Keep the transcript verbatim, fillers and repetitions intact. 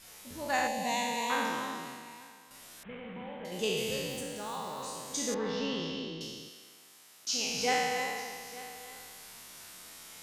pull that bag on you. Then emboldened gave billions of dollars to the regime. Chant death.